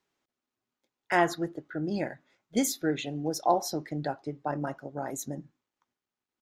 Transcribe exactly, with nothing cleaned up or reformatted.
As with the premiere, this version was also conducted by Michael Riesman.